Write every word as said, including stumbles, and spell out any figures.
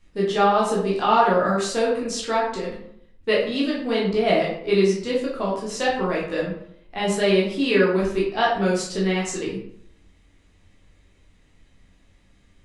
The jaws of the otter are so constructed that even when dead, it is difficult to separate them, as they adhere with the utmost tenacity.